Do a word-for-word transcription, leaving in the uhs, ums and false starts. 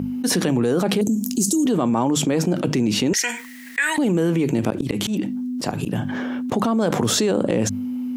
Til Remoulade-raketten. I studiet var Magnus Madsen og Dennis Jensen. Øvrige medvirkende var Ida Kiel. Tak, Ida. Programmet er produceret af